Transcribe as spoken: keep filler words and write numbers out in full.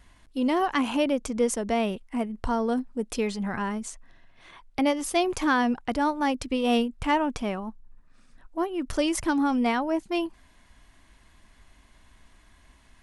"You know, I hated to disobey," added Paula, with tears in her eyes. "And at the same time, I don't like to be a tattletale. Won't you please come home now with me?"